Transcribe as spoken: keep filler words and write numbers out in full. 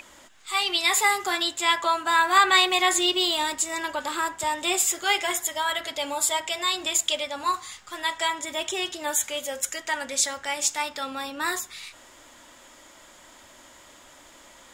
はい、皆さんこんにちは、こんばんは。マイメロ ジービーよんいちなな ことはっちゃんです。すごい画質が悪くて申し訳ないんですけれども、こんな感じでケーキのスクイーズを作ったので紹介したいと思います。